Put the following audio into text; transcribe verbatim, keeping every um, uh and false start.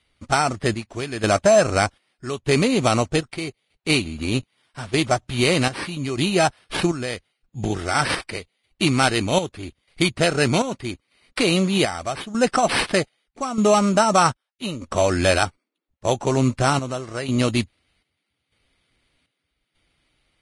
Parte di quelle della terra lo temevano perché egli aveva piena signoria sulle burrasche, i maremoti, i terremoti che inviava sulle coste quando andava in collera, poco lontano dal regno di